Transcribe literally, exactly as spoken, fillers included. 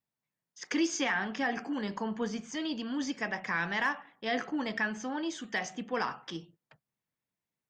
Scrisse anche alcune composizioni di musica da camera e alcune canzoni su testi polacchi.